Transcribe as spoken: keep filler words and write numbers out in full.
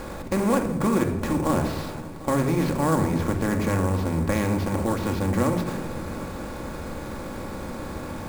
And what good to us are these armies with their generals and bands and horses and drums?